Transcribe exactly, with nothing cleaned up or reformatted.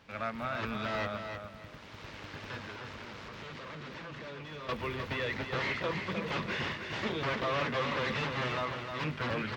programa en la... La policía y que estamos a punto de acabar con todo esto.